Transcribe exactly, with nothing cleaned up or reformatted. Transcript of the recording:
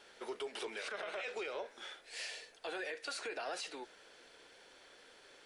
그거 너무 무섭네요. 빼고요. 아, 저는 애프터스쿨의 나나씨도